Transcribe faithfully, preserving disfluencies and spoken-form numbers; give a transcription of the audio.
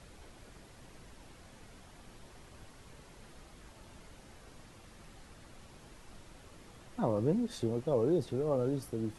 Ah, va benissimo, cavolo, io ce l'ho la lista di